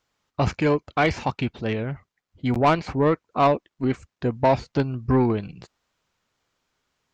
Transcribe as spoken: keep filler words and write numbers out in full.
A skilled ice hockey player, he once worked out with the Boston Bruins.